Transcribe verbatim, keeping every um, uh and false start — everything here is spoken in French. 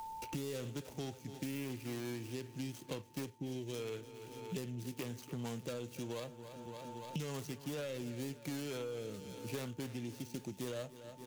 J'étais un peu trop occupé, je, j'ai plus opté pour euh, les musiques instrumentales, tu vois. Non, ce qui est arrivé que euh, j'ai un peu délaissé ce côté-là.